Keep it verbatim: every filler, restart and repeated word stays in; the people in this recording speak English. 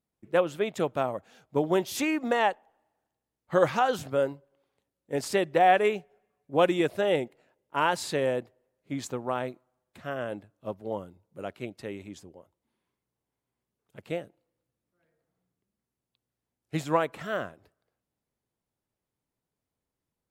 That was veto power. But when she met her husband and said, Daddy, what do you think? I said, he's the right kind of one, but I can't tell you he's the one. I can't. He's the right kind.